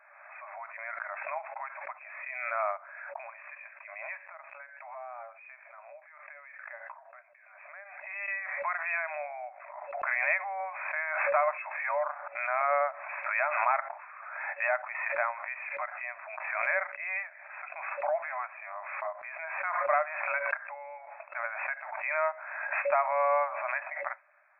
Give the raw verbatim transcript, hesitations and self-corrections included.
Владимир Краснов, който пък е син на комунистически министър, след това шеф на Мобилтел и така крупен бизнесмен. И първия му покрай него се става шофьор на Стоян Марков, някой си там висш партиен функционер и всъщност пробива си в бизнеса прави след като деветдесета година става заместник